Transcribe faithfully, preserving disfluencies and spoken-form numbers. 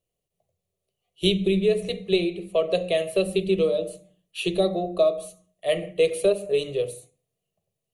He previously played for the Kansas City Royals, Chicago Cubs, and Texas Rangers.